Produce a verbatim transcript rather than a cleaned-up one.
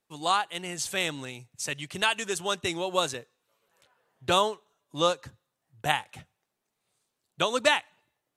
Lot and his family said, you cannot do this one thing. What was it? Don't look back. Don't look back.